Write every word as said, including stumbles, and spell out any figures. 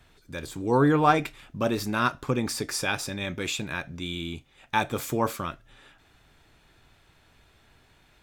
that it's warrior-like, but is not putting success and ambition at the at the forefront.